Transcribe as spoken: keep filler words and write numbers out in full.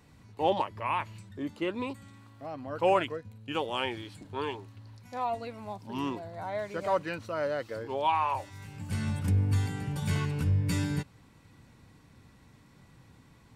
Oh my gosh. Are you kidding me? Come on, Mark. Cody, you don't want any of these. Mm. No, I'll leave them all for mm. you, Larry. I already Check out the inside of that, guys. Wow.